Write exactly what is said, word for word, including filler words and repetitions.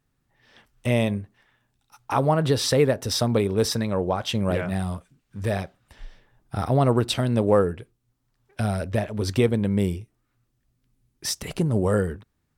And I want to just say that to somebody listening or watching right yeah. now, that uh, I want to return the word uh, that was given to me. Stick in the word.